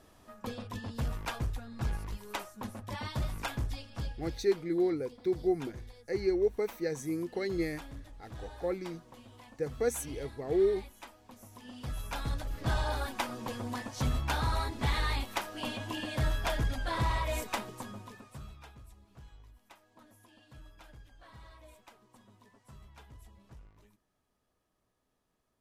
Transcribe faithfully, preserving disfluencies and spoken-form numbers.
Mochegliwo le Togo me eye woƒe fiazi ŋkɔ nye Agɔkɔli, teƒe si eʋawo